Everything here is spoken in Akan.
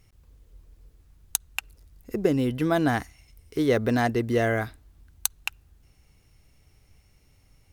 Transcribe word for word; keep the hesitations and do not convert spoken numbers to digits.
Ebe na edwuma na eyɛ benada biara.